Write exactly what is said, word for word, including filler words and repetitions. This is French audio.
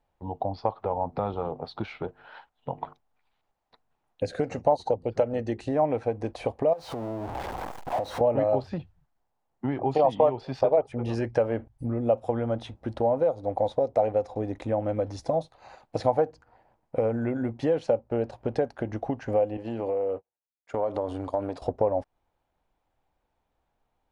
Je me consacre davantage à, à ce que je fais. Donc, Est-ce que tu penses que ça peut t'amener des clients, le fait d'être sur place, ou en soi, oui, là... aussi. Oui, Après, aussi. en Il y a soi, aussi ça cet va, tu me aspect-là. disais que tu avais la problématique plutôt inverse, donc en soi, tu arrives à trouver des clients même à distance. Parce qu'en fait, euh, le, le piège, ça peut être peut-être que du coup, tu vas aller vivre, euh, tu vois, dans une grande métropole, en